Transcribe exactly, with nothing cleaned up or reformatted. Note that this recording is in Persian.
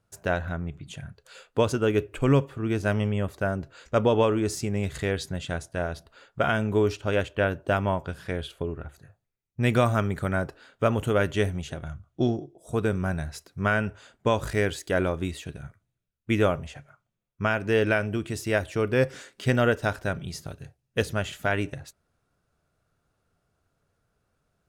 در هم میپیچند. با صدای تلپ روی زمین میافتند و بابا روی سینه خرس نشسته است و انگشت‌هایش در دماغ خرس فرو رفته. نگاه هم میکند و متوجه میشوم او خود من است. من با خرس گلاویز شدم. بیدار میشوم. مرد لندوک سیاه چرده کنار تختم ایستاده. اسمش فرید است.